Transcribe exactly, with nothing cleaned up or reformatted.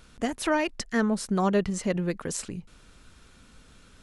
"That's right," Amos nodded his head vigorously.